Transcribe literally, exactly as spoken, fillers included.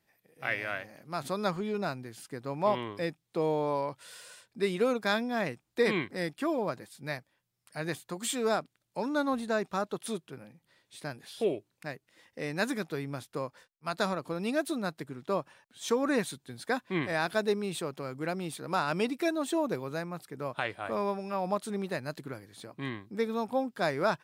はいはい、えー、まあそんな冬なんですけども、うん、えっとでいろいろ考えて、うんえー、今日はですねあれです特集は女の時代パートツーというのにしたんです。はいえー、なぜかと言いますとまたほらこのにがつになってくると賞レースっていうんですか、うんえー、アカデミー賞とかグラミー賞まあアメリカの賞でございますけど、はいはい、これがお祭りみたいになってくるわけですよ。うん、でその今回は